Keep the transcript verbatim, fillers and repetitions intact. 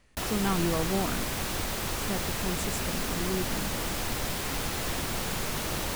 So now you are warned, said the Franciscan from Leuven.